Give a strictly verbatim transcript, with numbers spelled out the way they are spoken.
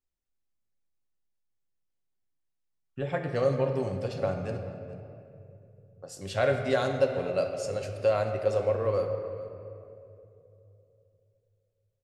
في حاجة كمان برضو منتشرة عندنا، بس مش عارف دي عندك ولا لا، بس انا شفتها عندي كذا مرة.